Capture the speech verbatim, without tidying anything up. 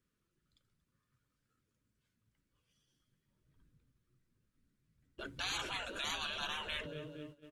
The tire and ground around it